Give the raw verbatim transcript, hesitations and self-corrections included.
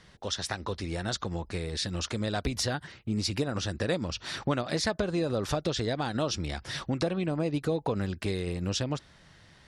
cosas tan cotidianas como que se nos queme la pizza y ni siquiera nos enteremos. Bueno, esa pérdida de olfato se llama anosmia, un término médico con el que nos hemos